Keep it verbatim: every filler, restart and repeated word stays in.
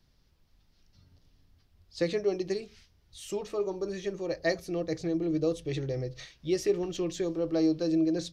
Section twenty three, suit for compensation for acts not actionable without special damage. ये सिर्फ उन suit से ऊपर अप्लाई होता है जिनके अंदर